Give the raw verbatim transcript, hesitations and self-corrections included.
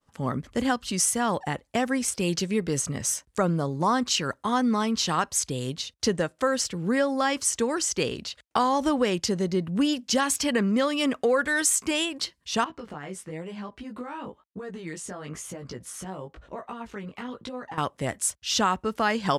that helps you sell at every stage of your business. From the launch your online shop stage to the first real-life store stage, all the way to the did we just hit a million orders stage. Shopify's there to help you grow. Whether you're selling scented soap or offering outdoor outfits, Shopify helps